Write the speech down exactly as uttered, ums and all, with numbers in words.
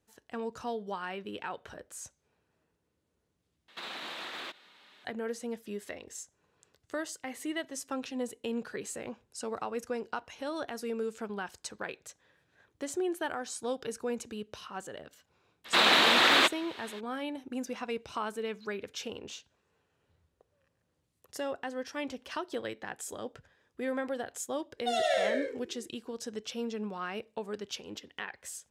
and we'll call Y the outputs. I'm noticing a few things. First, I see that this function is increasing, so we're always going uphill as we move from left to right. This means that our slope is going to be positive. So increasing as a line means we have a positive rate of change. So as we're trying to calculate that slope, we remember that slope is m, which is equal to the change in y over the change in x.